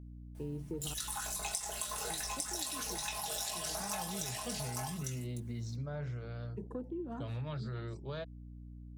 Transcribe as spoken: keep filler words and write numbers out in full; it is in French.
Et c'est vrai. Ah oui, je crois que j'avais vu des, des images. Euh, c'est connu, hein. À un moment, je. Ouais.